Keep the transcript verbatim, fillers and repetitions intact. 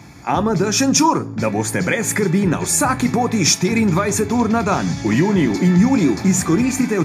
Amadeus Čur, da boste brez skrbi na vsaki poti štiriindvajset ur na dan. V juniju in juliju izkoristite